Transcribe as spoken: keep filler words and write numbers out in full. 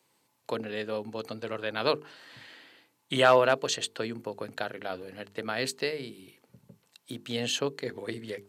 con el dedo un botón del ordenador. Y ahora pues estoy un poco encarrilado en el tema este y, y pienso que voy bien.